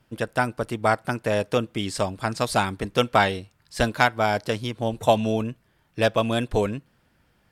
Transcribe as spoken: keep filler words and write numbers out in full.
จะตั้งปฏิบัติตั้งแต่ต้นปีสองพันยี่สิบสามเป็นต้นไปซึ่งคาดว่าจะฮีบโฮมข้อมูลและประเมินผล